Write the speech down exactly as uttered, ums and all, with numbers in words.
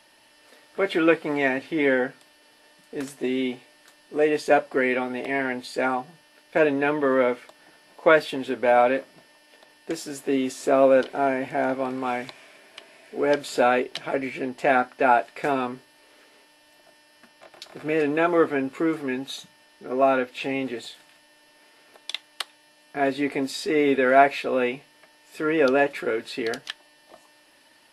What you're looking at here is the latest upgrade on the Aran cell. I've had a number of questions about it. This is the cell that I have on my website, hydrogen tap dot com. I've made a number of improvements, a lot of changes. As you can see, there are actually three electrodes here.